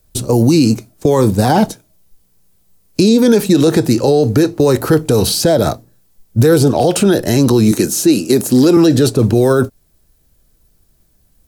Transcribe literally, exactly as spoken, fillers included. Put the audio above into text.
a week for that? Even if you look at the old BitBoy crypto setup, there's an alternate angle you can see. It's literally just a board